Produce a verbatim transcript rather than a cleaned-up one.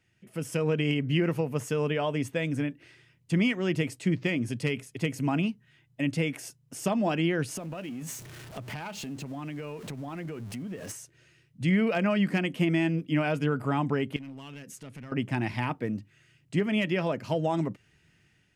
facility, beautiful facility, all these things. And it, to me, it really takes two things. It takes it takes money, and it takes somebody or somebody's a passion to want to go to want to go do this. Do you? I know you kind of came in, you know, as they were groundbreaking, and a lot of that stuff had already kind of happened. Do you have any idea how like how long of a